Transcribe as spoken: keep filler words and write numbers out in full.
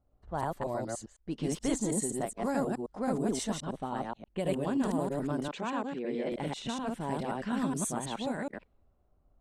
platforms, because businesses that grow, grow with Shopify. Get a one dollar per month trial period at shopify dot com slash work.